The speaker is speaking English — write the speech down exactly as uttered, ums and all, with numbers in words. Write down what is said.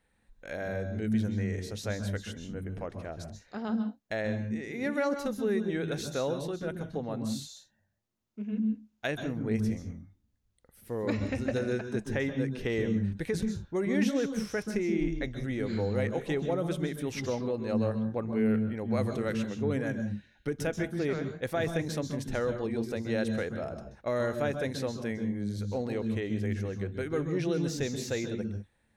uh, movies in the Ace, or science fiction movie podcast. Uh-huh. And you're relatively new at this still. It's only been a couple of months. Mm-hmm. I've been waiting for the, the, the time that came, because we're usually pretty agreeable, right? Okay, one of us may feel stronger than the other when we're, you know, whatever direction we're going in. But typically, if I think something's terrible, you'll think, yeah, it's pretty bad. Or if I think something is only okay, you think it's really good. But we're usually on the same side of the